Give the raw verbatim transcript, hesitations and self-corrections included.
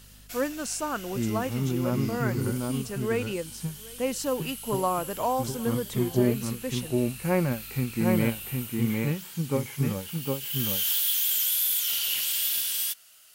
For in the sun which lighted you and burned with heat and radiance, they so equal are that all similitudes are insufficient. Keiner kennt ihn mehr, kennt ihn mehr, deutschen Leuten, deutschen Leuten.